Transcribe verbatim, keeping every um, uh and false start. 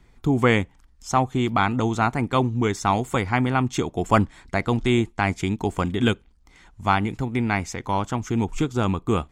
thu về sau khi bán đấu giá thành công mười sáu phẩy hai mươi lăm triệu cổ phần tại công ty Tài chính Cổ phần Điện lực. Và những thông tin này sẽ có trong chuyên mục Trước giờ mở cửa.